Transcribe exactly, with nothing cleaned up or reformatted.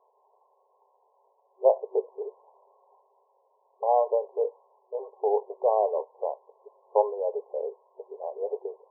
Not the pictures. Now I'm going to import the dialogue track from the editor, if you like, the editor's